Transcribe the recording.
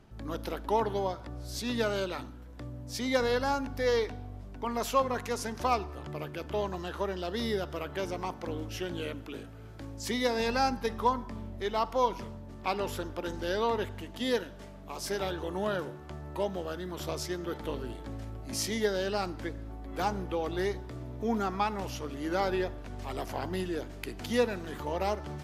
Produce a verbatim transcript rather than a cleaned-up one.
Nuestra Córdoba sigue adelante. Sigue adelante con las obras que hacen falta para que a todos nos mejoren la vida, para que haya más producción y empleo. Sigue adelante con el apoyo a los emprendedores que quieren hacer algo nuevo, como venimos haciendo estos días. Y sigue adelante dándole una mano solidaria a las familias que quieren mejorar